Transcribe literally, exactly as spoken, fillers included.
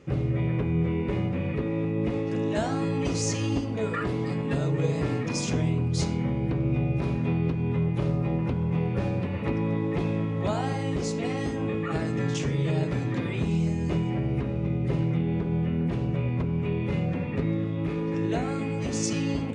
lonely singer with the strings. Wise men by the tree evergreen. The lonely singer.